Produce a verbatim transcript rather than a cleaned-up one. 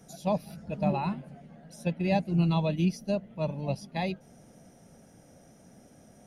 Softcatalà s'ha creat una nova llista per l'Skype